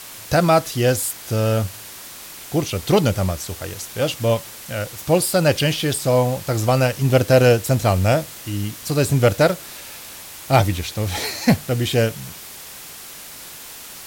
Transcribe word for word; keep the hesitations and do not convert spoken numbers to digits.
temat jest, kurczę, trudny temat, słuchaj, jest, wiesz, bo w Polsce najczęściej są tak zwane inwertery centralne. I co to jest inwerter? A, widzisz, to robi się